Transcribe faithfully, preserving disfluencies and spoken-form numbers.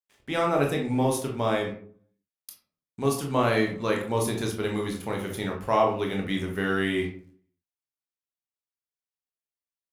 Beyond that, I think most of my most of my like most anticipated movies of twenty fifteen are probably going to be the very